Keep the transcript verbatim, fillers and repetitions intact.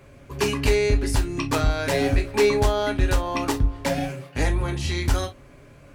He gave me super, they make me want it all. And when she come